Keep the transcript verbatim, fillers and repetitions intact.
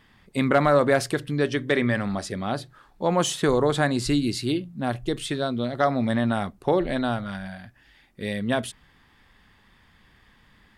Είναι πράγματα τα οποία σκέφτονται και περιμένουν μας εμάς. Όμως θεωρώ σαν εισήγηση να αρκέψει να κάνουμε ένα poll, ένα, ε, μια